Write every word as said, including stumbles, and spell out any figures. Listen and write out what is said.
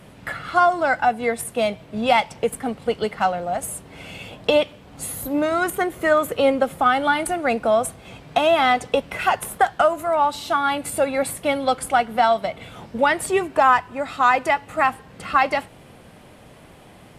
color of your skin, yet it's completely colorless. It smooths and fills in the fine lines and wrinkles, and it cuts the overall shine so your skin looks like velvet. Once you've got your high def pref, high def